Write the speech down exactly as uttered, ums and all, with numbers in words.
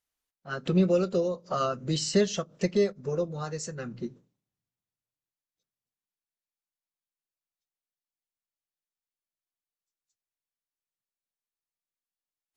আহ, তুমি বলো তো, আহ বিশ্বের সব থেকে বড় মহাদেশের নাম কি?